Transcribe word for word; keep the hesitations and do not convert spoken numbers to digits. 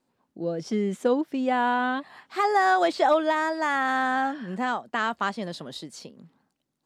我是 Sophia，Hello， 我是欧拉拉。你看，大家发现了什么事情？